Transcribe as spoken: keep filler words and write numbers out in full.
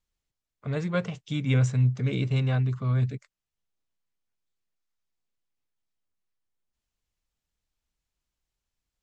انا عايزك بقى تحكي لي مثلا بتعملي ايه تاني عندك في هواياتك.